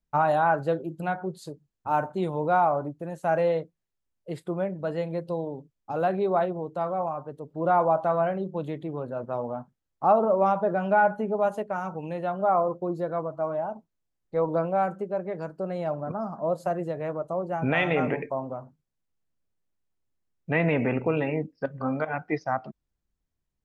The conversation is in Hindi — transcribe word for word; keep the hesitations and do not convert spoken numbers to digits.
हाँ यार, जब इतना कुछ आरती होगा और इतने सारे इंस्ट्रूमेंट बजेंगे तो अलग ही वाइब होता होगा वहां पे, तो पूरा वातावरण ही पॉजिटिव हो जाता होगा। और वहां पे गंगा आरती के बाद से कहाँ घूमने जाऊंगा, और कोई जगह बताओ यार, कि वो गंगा आरती करके घर तो नहीं आऊंगा ना, और सारी जगह बताओ जहाँ नहीं कहाँ नहीं कहाँ घूम बि- पाऊंगा। नहीं नहीं बिल्कुल नहीं, जब गंगा आरती साथ